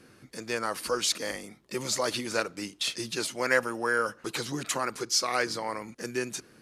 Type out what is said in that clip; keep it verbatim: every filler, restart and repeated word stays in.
And then our first game, it was like he was at a beach. He just went everywhere because we were trying to put size on him. And then to